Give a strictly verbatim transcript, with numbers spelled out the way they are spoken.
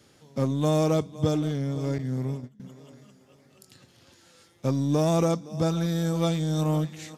الله رب لي غيرك، الله رب لي غيرك،